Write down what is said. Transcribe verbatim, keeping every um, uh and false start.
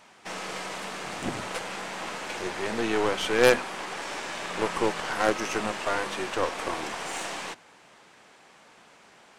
If you're in the U S A, look up hydrogen appliances dot com.